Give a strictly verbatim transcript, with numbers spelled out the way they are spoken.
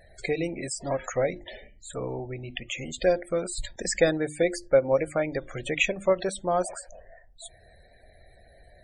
Scaling is not right, so we need to change that first. This can be fixed by modifying the projection for this mask.